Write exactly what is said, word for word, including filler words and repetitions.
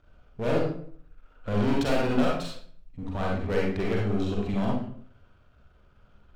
Well, have you tied the knot? Inquired the grave digger, who was looking on.